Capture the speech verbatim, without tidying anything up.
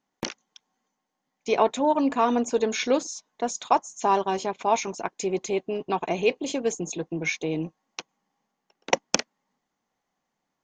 Die Autoren kamen zu dem Schluss, dass trotz zahlreicher Forschungsaktivitäten noch erhebliche Wissenslücken bestehen.